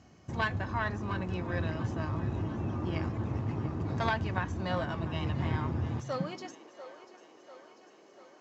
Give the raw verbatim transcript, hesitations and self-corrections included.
It's like the hardest one to get rid of, so yeah. I feel like if I smell it, I'm gonna gain a pound. So we just